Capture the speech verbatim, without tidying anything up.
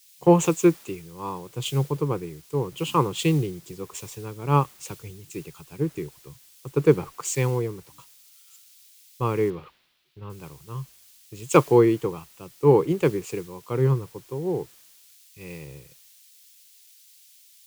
考察っていうのは、私の言葉で言うと、著者の心理に帰属させながら作品について語るということ。例えば伏線を読むとか、まあ、あるいは、なんだろうな。実はこういう意図があったと、インタビューすれば分かるようなことを、えー